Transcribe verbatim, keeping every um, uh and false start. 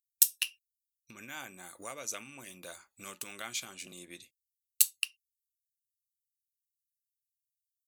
munana wabazamu mwenda notunga nshanju n'ibiri.